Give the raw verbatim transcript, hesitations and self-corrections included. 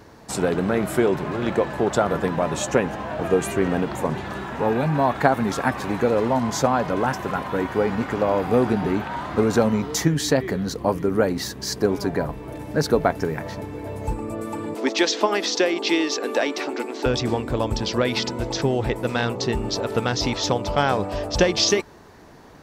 Today, the main field really got caught out, I think, by the strength of those three men up front. Well, when Mark Cavendish actually got alongside the last of that breakaway, Nicolas Vogandy, there was only two seconds of the race still to go. Let's go back to the action. With just five stages and eight hundred thirty-one kilometres raced, the Tour hit the mountains of the Massif Central. Stage six.